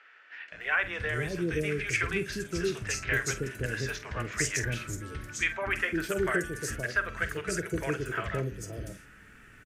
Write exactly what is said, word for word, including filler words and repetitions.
And the idea there is that any future leaks, the system will take care of it, and the system will run for years. Before we take this apart, let's have a quick look at the components and how it operates.